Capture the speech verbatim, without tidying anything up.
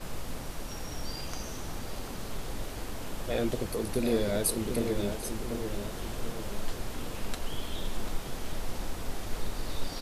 يعني انت كنت قلت لي عايز كمبيوتر جديد.